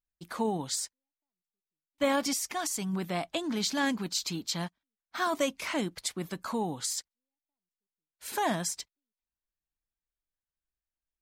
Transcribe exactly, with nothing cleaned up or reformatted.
course. They are discussing with their English language teacher how they coped with the course. First,